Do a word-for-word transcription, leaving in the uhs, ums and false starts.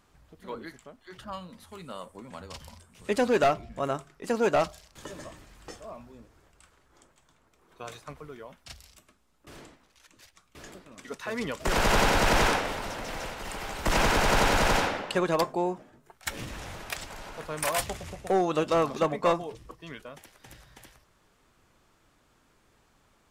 이거 일, 일창 소리나 보이면 말해봐. 일창 소리다. 와나. 일창 소리다. 아, 안 보이네. 저 다시 상클로요. 이거 타이밍이 없대요. 개구 잡았고. 어, 타임 막아. 오, 나 나 나 못 가. 일단.